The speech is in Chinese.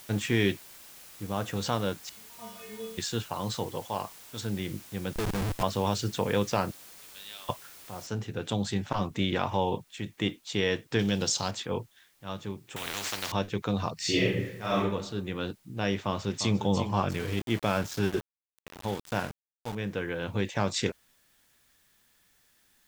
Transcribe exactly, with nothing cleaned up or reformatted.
去羽毛球上的你是防守的话，就是你你们这边防守的话是左右站，要把身体的重心放低，然后去接接对面的杀球，然后就左右分的话就更好接。然后如果是你们那一方是进攻的话，你们一般是后站，后面的人会跳起来。